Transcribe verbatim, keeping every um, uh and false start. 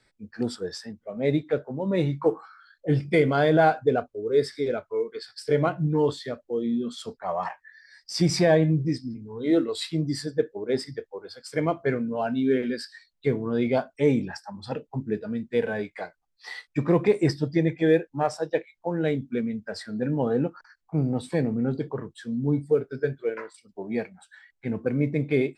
incluso de Centroamérica como México, el tema de la, de la pobreza y de la pobreza extrema no se ha podido socavar. Sí se han disminuido los índices de pobreza y de pobreza extrema, pero no a niveles que uno diga, hey, la estamos completamente erradicando. Yo creo que esto tiene que ver más allá que con la implementación del modelo, con unos fenómenos de corrupción muy fuertes dentro de nuestros gobiernos, que no permiten que